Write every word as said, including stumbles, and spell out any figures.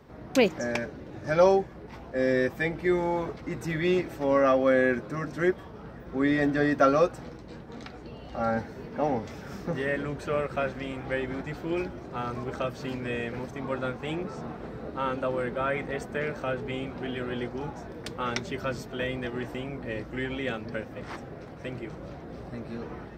Great. Uh, hello. Uh, thank you E T V for our tour trip. We enjoy it a lot. Uh, come on. Yeah, Luxor has been very beautiful and we have seen the most important things, and our guide Esther has been really really good and she has explained everything uh, clearly and perfect. Thank you. Thank you.